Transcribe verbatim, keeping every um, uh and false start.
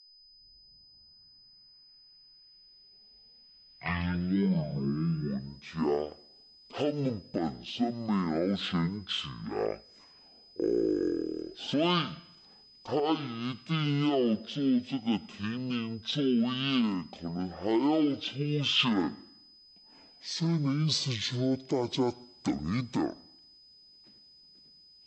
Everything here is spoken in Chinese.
遗忘无文家，他们本身没有选举啊，哦，所以他一定要做这个提名作业，可能还要初选。所以你意思说大家等一等。